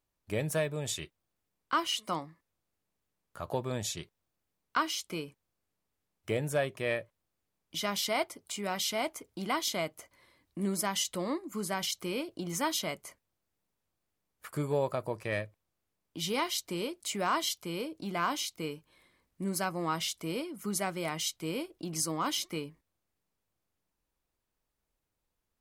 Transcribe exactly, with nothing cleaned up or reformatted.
現在分詞 achetons 過去分詞 acheter 現在形 j'achète, tu achètes, il achète. Nous achetons, vous achetez, ils achètent. 複合過去形 j'ai acheté, tu as acheté, il a acheté. Nous avons acheté, vous avez acheté, ils ont acheté.